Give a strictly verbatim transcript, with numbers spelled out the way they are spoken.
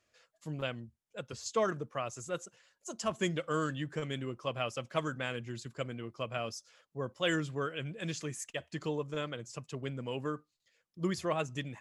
from them at the start of the process. That's that's a tough thing to earn. You come into a clubhouse. I've covered managers who've come into a clubhouse where players were initially skeptical of them, and it's tough to win them over. Luis Rojas didn't